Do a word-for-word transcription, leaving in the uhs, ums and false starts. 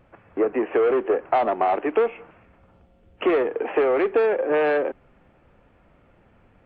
Γιατί θεωρείται αναμάρτητος και θεωρείται ε,